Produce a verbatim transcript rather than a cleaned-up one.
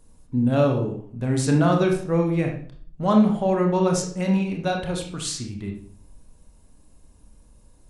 No, there is another throe yet, one horrible as any that has preceded.